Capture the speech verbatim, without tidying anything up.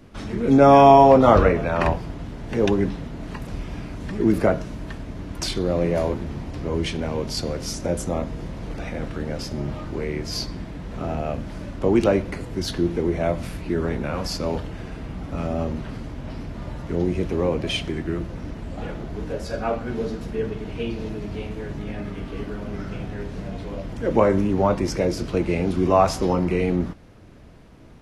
No, not right now. Yeah, we're we've got Sorelli out, Ocean out, so it's that's not hampering us in ways. Uh, but we like this group that we have here right now, so um, you know, when we hit the road, this should be the group. Yeah, with that said, how good was it to be able to get Hayden into the game here at the end and get Gabriel into the game here at the end as well? Yeah, well, you want these guys to play games. We lost the one game